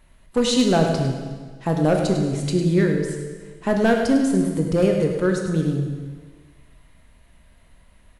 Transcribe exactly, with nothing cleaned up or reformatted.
For she loved him, had loved at least two years, had loved him since the day of their first meeting.